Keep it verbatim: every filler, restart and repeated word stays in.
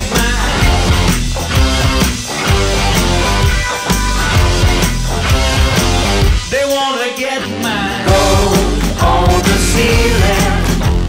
They wanna get mine. Go on the ceiling.